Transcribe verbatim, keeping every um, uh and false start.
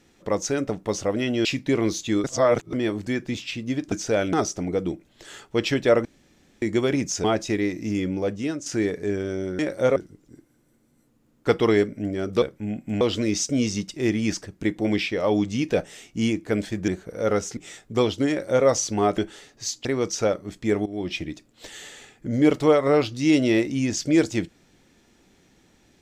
процентов по сравнению с четырнадцатью процентами в две тысячи девятнадцатом году. В отчете организации говорится, матери и младенцы, э, которые должны снизить риск при помощи аудита и конфиденциальных расследований, должны рассматриваться в первую очередь. Мертворождение и смерти